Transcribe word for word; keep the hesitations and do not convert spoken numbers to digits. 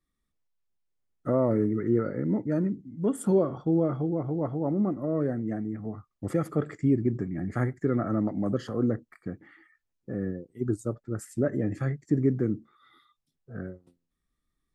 اه يعني يعني يعني بص، هو هو هو هو هو عموما اه يعني يعني هو هو في افكار كتير جدا، يعني في حاجات كتير، انا انا ما ما اقدرش اقول لك آه ايه بالظبط، بس لا يعني في حاجات كتير جدا. آه